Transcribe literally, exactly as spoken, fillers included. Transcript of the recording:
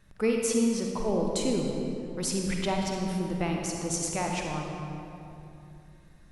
Great seams of coal, too, were seen projecting from the banks of the Saskatchewan.